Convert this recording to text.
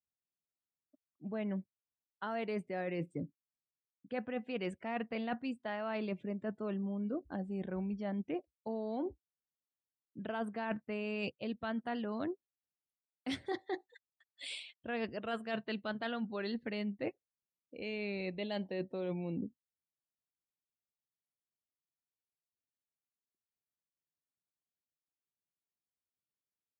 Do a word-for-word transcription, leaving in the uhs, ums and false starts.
Bueno, a ver este, a ver este. ¿Qué prefieres, caerte en la pista de baile frente a todo el mundo, así re humillante, o rasgarte el pantalón, ra- rasgarte el pantalón por el frente, eh, delante de todo el mundo?